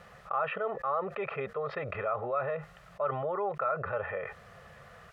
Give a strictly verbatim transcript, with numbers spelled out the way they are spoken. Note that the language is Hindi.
आश्रम आम के खेतों से घिरा हुआ है और मोरों का घर है।